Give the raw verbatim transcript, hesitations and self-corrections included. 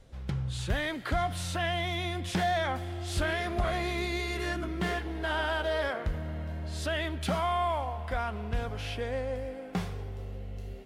Same cup, same chair, same weight in the midnight air, same talk I never shared.